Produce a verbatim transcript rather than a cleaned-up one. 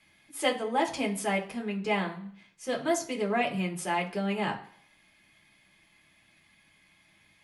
It said the left-hand side coming down, so it must be the right-hand side going up.